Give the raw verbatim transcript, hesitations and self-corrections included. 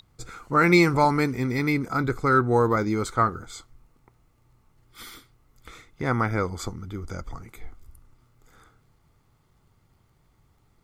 or any involvement in any undeclared war by the U S Congress. Yeah, it might have a little something to do with that plank.